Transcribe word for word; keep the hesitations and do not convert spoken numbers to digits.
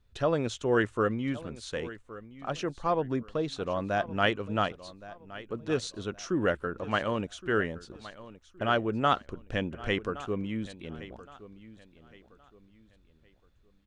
telling a story for amusement's sake, I should probably place it on that night of nights. But this is a true record of my own experiences, and I would not put pen to paper to amuse anyone.